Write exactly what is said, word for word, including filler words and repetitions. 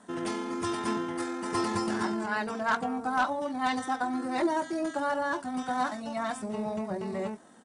Ano na akong kaulan sa kanggalat, tingkara kang kaanyasungan.